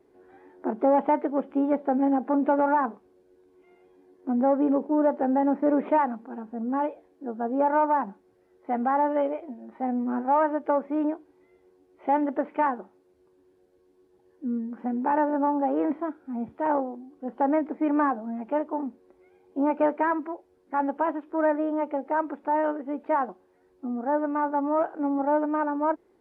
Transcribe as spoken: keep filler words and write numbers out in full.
Parteu as sete costillas tamén a punta do rabo. Mandou vir o cura tamén o ciruxano para afirmar o que había robado. Sen varas de, sen arroz de touciño, sen de pescado, sen varas de longaínza. Aí está o testamento firmado. En aquel, en aquel campo, cando pasas por ali, en aquel campo está desechado. Non morreu de mal amor, non morreu de mala morte,